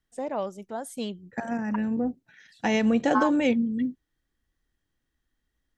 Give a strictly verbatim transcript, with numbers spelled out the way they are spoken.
prazerosa. Então, assim, Caramba. Aí é muita dor mesmo, né?